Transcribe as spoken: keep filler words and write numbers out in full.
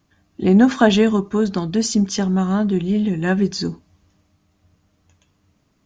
Les naufragés reposent dans deux cimetières marins de l'île Lavezzo.